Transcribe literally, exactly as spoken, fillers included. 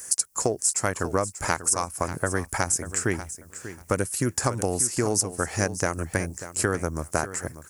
Colts try to rub packs off on every passing tree, but a few tumbles heels over head down a bank cure them of that trick.